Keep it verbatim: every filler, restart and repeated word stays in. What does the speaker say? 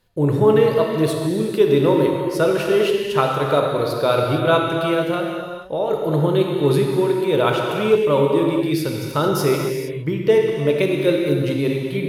उन्होंने अपने स्कूल के दिनों में सर्वश्रेष्ठ छात्र का पुरस्कार भी प्राप्त किया था और उन्होंने कोझिकोड के राष्ट्रीय प्रौद्योगिकी संस्थान से बी टेक मैकेनिकल इंजीनियरिंग की